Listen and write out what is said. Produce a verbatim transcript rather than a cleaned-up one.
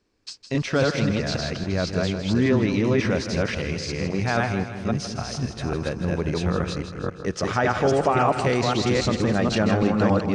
interesting insight. We have this really interesting case, and we have insight into it that nobody's heard. It's a high-profile case, which is something I generally don't